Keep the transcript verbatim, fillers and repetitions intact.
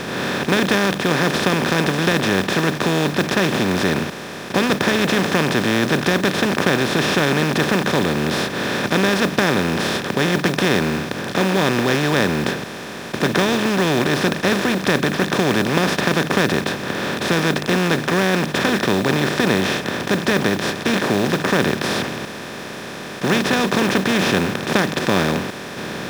No doubt you'll have some kind of ledger to record the takings in. On the page in front of you, the debits and credits are shown in different columns, and there's a balance where you begin and one where you end. The golden rule is that every debit recorded must have a credit, so that in the grand total when you finish, the debits equal the credits. Retail contribution, fact file.